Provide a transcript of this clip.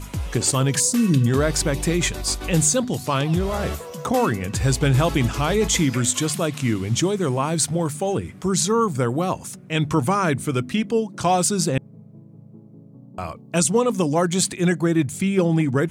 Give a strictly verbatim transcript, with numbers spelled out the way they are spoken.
Focus on exceeding your expectations and simplifying your life. Corient has been helping high achievers just like you enjoy their lives more fully, preserve their wealth, and provide for the people, causes, and as one of the largest integrated fee-only